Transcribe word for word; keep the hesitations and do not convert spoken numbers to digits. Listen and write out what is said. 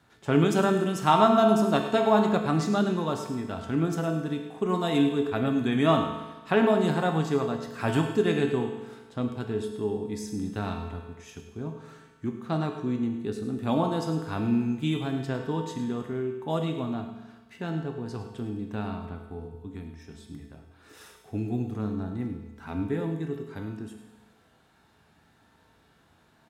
젊은 사람들은 사망 가능성 낮다고 하니까 방심하는 것 같습니다. 젊은 사람들이 코로나십구에 감염되면 할머니, 할아버지와 같이 가족들에게도 전파될 수도 있습니다. 라고 주셨고요. 육하나구이님께서는 병원에선 감기 환자도 진료를 꺼리거나 피한다고 해서 걱정입니다. 라고 의견 주셨습니다. 공공두라나님, 담배 연기로도 감염될 수